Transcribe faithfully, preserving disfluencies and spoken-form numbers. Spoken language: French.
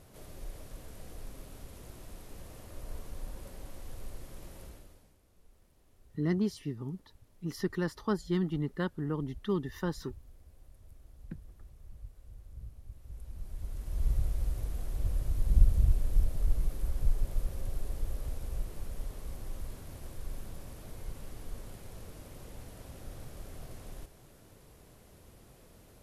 L'année suivante, il se classe troisième d'une étape lors du Tour du Faso.